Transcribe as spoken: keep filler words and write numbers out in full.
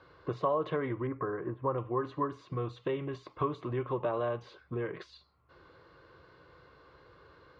"The Solitary Reaper" is one of Wordsworth's most famous post-lyrical ballads lyrics.